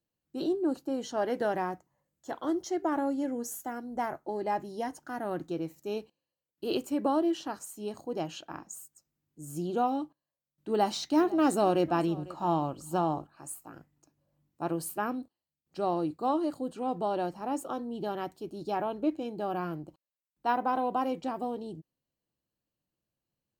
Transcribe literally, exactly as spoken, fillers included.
به این نکته اشاره دارد که آنچه برای رستم در اولویت قرار گرفته اعتبار شخصی خودش است، زیرا دو لشکر نظاره بر این کار زار هستند و رستم جایگاه خود را بالاتر از آن می‌داند که دیگران بپندارند در برابر جوانی